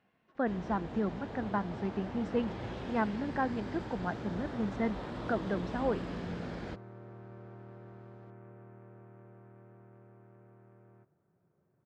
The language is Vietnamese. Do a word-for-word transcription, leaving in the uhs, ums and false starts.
Phần giảm thiểu mất cân bằng giới tính khi sinh nhằm nâng cao nhận thức của mọi tầng lớp nhân dân, cộng đồng xã hội.